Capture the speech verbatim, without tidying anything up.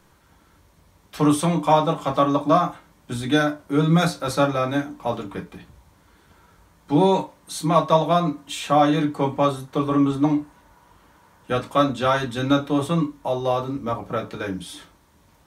Tursun Qodir qatorliqlar bizga o'lmas asarlarni qoldirib ketdi. Bu ismi atalgan shoir kompozitorlarimizning yatqan joyi jannat olsun, Allohdan mag'firat tilaymiz.